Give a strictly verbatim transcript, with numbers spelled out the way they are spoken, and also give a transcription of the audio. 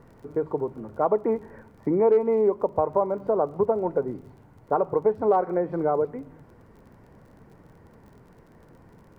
చేసుకోబోతున్నారు. కాబట్టి సింగరేణి యొక్క పర్ఫార్మెన్స్ చాలా అద్భుతంగా ఉంటుంది, చాలా ప్రొఫెషనల్ ఆర్గనైజేషన్ కాబట్టి